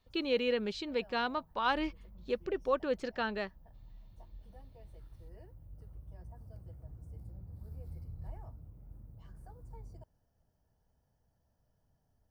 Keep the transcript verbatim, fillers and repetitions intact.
Napkin எரியற machine வைக்காம பாரு எப்படி போட்டு வச்சிருக்காங்க.